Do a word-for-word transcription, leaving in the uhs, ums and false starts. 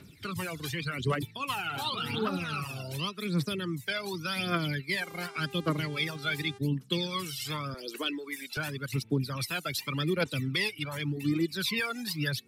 Trasballar el Roger i Sant Joan. Hola! Hola! Hola! Els altres estan en peu de guerra a tot arreu. Ahir els agricultors eh, es van mobilitzar a diversos punts de l'estat. A Extremadura també hi va haver mobilitzacions i es